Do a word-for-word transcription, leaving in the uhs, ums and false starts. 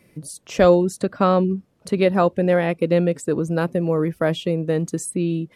chose to come to get help in their academics. It was nothing more refreshing than to see